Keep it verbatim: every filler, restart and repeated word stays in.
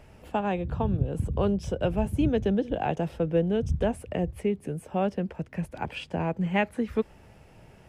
Pfarrer gekommen ist. Und was sie mit dem Mittelalter verbindet, das erzählt sie uns heute im Podcast Abstarten. Herzlich willkommen.